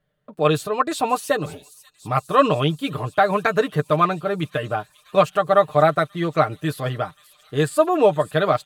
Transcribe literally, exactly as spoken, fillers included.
ପରିଶ୍ରମଟି ସମସ୍ୟା ନୁହେଁ, ମାତ୍ର ନଇଁକି ଘଣ୍ଟା ଘଣ୍ଟା ଧରି କ୍ଷେତମାନଙ୍କରେ ବିତାଇବା, କଷ୍ଟକର ଖରା ତାତି ଓ କ୍ଳାନ୍ତି ସହିବା, ଏସବୁ ମୋ ପକ୍ଷରେ ବାଷ୍ଟ।